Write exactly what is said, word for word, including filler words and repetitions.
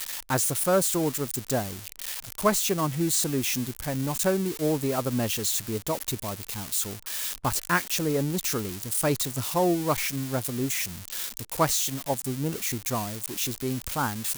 as the first order of the day, a question on whose solution depend not only all the other measures to be adopted by the Council, but actually and literally the fate of the whole Russian Revolution, the question of the military drive which is being planned for